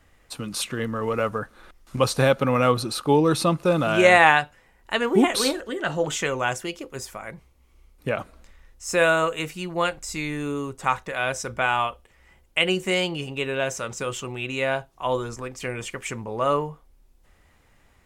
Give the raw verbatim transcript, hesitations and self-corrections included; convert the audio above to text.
stream or whatever. Must have happened when I was at school or something. I... Yeah. I mean, we had, we had we had a whole show last week. It was fun. Yeah. So if you want to talk to us about anything, you can get at us on social media. All those links are in the description below.